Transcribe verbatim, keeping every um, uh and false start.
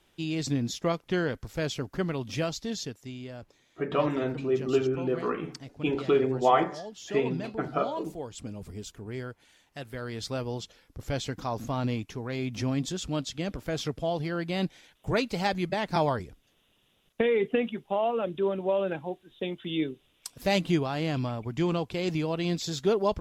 He is an instructor, a professor of criminal justice at the uh, predominantly blue livery, including white, also pink, a member of law enforcement over his career at various levels. Professor Khalfani Touré joins us once again. Professor Paul here again. Great to have you back. How are you? Hey, thank you, Paul. I'm doing well, and I hope the same for you. Thank you. I am. Uh, we're doing okay. The audience is good. Well,